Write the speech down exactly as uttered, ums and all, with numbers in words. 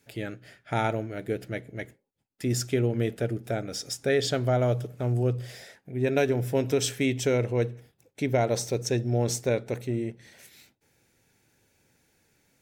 ilyen három, meg öt, meg, meg tíz kilométer után, az, az teljesen vállalhatatlan volt. Ugye nagyon fontos feature, hogy kiválaszthatsz egy monstert, aki